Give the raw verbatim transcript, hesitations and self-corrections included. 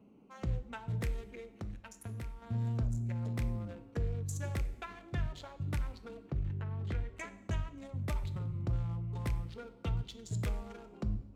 Очень скоро